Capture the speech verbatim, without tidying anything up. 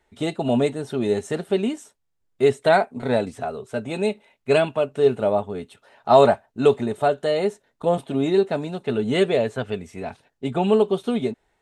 Quiere como meta en su vida de ser feliz, está realizado. O sea, tiene gran parte del trabajo hecho. Ahora, lo que le falta es construir el camino que lo lleve a esa felicidad. ¿Y cómo lo construyen?